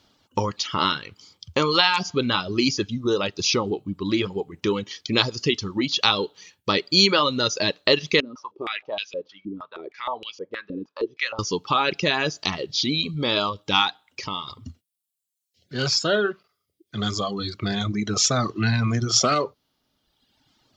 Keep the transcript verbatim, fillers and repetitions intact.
or time. And last but not least, if you really like the show and what we believe and what we're doing, do not hesitate to reach out by emailing us at educatehustlepodcast at gmail dot com. Once again, that is educatehustlepodcast at gmail dot com. Yes, sir. And as always, man, lead us out, man. Lead us out.